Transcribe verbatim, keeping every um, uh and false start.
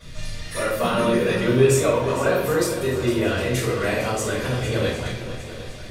But I'm finally gonna do this. Yo, when I first did the uh, intro, right, I was like kind of thinking like, like